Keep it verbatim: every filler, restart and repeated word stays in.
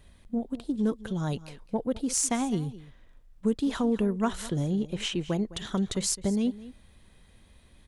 What would he look like? What would he say? Would he hold her roughly if she went to Hunter Spinney?